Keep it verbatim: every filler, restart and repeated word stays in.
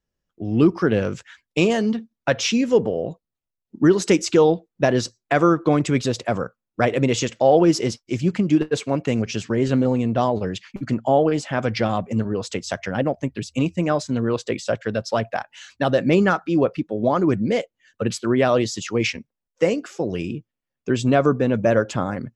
lucrative, and achievable real estate skill that is ever going to exist ever, right? I mean, it's just always is, if you can do this one thing, which is raise a million dollars, you can always have a job in the real estate sector. And I don't think there's anything else in the real estate sector that's like that. Now, that may not be what people want to admit, but it's the reality of the situation. Thankfully, there's never been a better time